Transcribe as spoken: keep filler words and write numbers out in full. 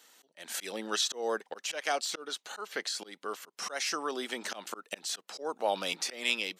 and feeling restored, or check out Serta's Perfect Sleeper for pressure-relieving comfort and support while maintaining a